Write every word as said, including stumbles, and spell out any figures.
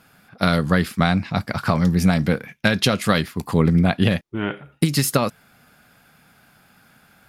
uh, Rafe man. I, I can't remember his name, but uh, Judge Rafe, we'll call him that. Yeah. yeah. He just starts